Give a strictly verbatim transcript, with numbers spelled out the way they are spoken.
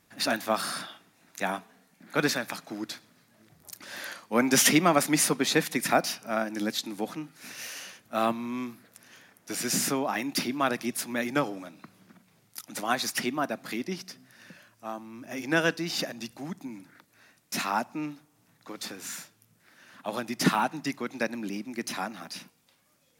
ist einfach, ja, Gott ist einfach gut. Und das Thema, was mich so beschäftigt hat äh, in den letzten Wochen, ähm, das ist so ein Thema, da geht es um Erinnerungen. Und zwar ist das Thema der Predigt, ähm, erinnere dich an die guten Taten Gottes. Auch an die Taten, die Gott in deinem Leben getan hat.